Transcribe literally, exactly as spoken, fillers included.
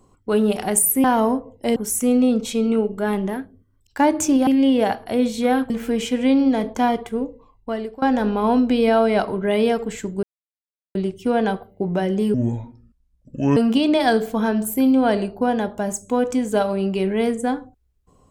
wenye asili yao kusini nchini Uganda. Kati ya asili ya Asia elfu ishirini na tatu walikuwa na maombi yao ya uraia kushughulikiwa na kukubaliwa. Wengine elfu hamsini walikuwa na pasipoti za Uingereza.